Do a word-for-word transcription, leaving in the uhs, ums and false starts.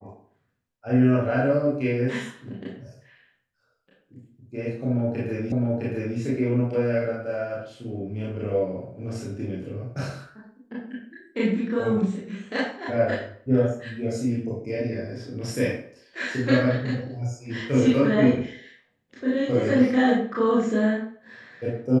Hay uno raro que es que es como que te, di- como que te dice que uno puede agrandar su miembro unos centímetros. El pico Como, dulce. claro, yo, yo sí, ¿por qué haría eso? No sé. Siempre aparecen cosas así, sobre Sí, todo en por ahí, Twitter. por ahí te Porque sale cada cosa.